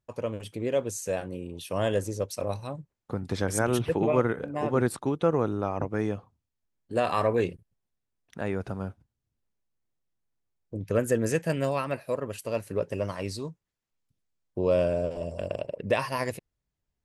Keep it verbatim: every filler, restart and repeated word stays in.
فترة مش كبيرة، بس يعني شغلانة لذيذة بصراحة. كنت بس شغال في مشكلتها بقى اوبر إنها اوبر بت... سكوتر ولا عربية؟ لا، عربية. ايوه تمام. كنت بنزل، ميزتها إن هو عمل حر، بشتغل في الوقت اللي أنا عايزه، وده أحلى حاجة